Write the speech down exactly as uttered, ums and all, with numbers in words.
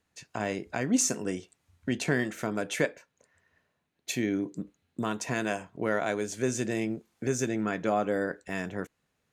I, I recently returned from a trip to Montana where I was visiting visiting my daughter and her